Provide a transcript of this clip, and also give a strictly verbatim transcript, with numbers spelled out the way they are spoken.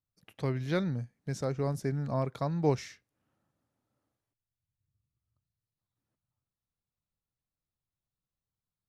Tutabilecek mi? Mesela şu an senin arkan boş.